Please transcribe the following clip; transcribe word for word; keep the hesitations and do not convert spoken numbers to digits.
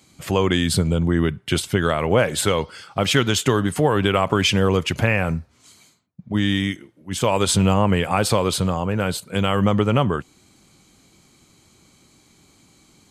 floaties, and then we would just figure out a way. So I've shared this story before. We did Operation Airlift Japan. We we saw the tsunami. I saw the tsunami, and I, and I remember the number.